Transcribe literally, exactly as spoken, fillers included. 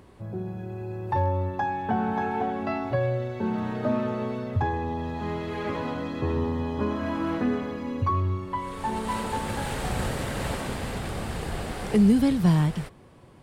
Nouvelle vague.